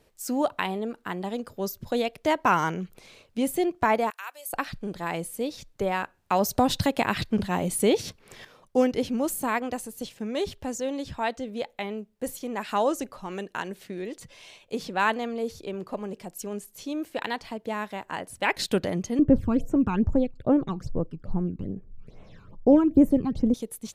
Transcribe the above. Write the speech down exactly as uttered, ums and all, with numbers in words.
zu einem anderen Großprojekt der Bahn. Wir sind bei der A B S achtunddreißig, der Ausbaustrecke achtunddreißig. Und ich muss sagen, dass es sich für mich persönlich heute wie ein bisschen nach Hause kommen anfühlt. Ich war nämlich im Kommunikationsteam für anderthalb Jahre als Werkstudentin, bevor ich zum Bahnprojekt Ulm-Augsburg gekommen bin. Und wir sind natürlich jetzt nicht